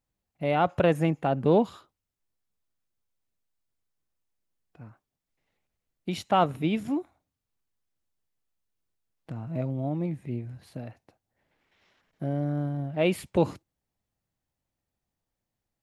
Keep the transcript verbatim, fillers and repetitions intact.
É apresentador? Tá. Está vivo? Tá. É um homem vivo, certo. Ah, é espor...